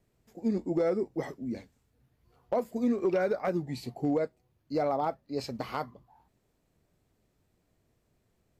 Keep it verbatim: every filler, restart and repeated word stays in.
inuu ogaado wax uu yahay qofku inuu ogaado cadowgiisa koowaad iyo labaad iyo saddexaadba